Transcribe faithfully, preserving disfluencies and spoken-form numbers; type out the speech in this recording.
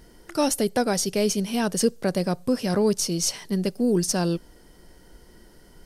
Ka aastaid tagasi käisin heade sõpradega Põhja-Rootsis nende kuulsal